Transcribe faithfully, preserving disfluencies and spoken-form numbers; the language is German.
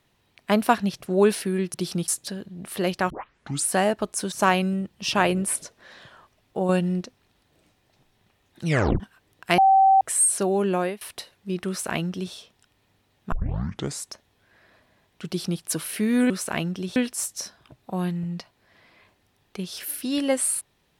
einfach nicht wohlfühlst, dich nicht vielleicht auch du selber zu sein scheinst und ja, ein so läuft, wie du es eigentlich möchtest. Du dich nicht so fühlst, eigentlich fühlst und dich vieles